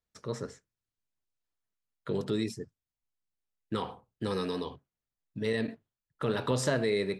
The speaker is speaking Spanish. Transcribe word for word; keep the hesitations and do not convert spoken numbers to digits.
cosas, como tú dices. No, no, no, no, no. Me da- con la cosa de, de